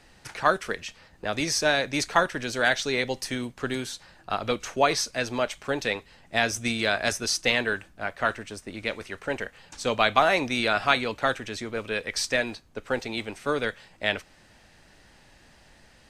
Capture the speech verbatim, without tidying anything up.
cartridge. Now these uh, these cartridges are actually able to produce uh, about twice as much printing as the uh, as the standard uh, cartridges that you get with your printer. So by buying the uh, high yield cartridges, you'll be able to extend the printing even further. And